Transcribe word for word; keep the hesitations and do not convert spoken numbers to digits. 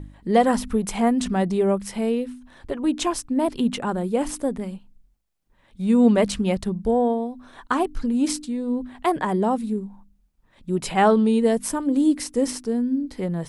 Let us pretend, my dear Octave, that we just met each other yesterday. You met me at a ball, I pleased you, and I love you. You tell me that some leagues distant, in a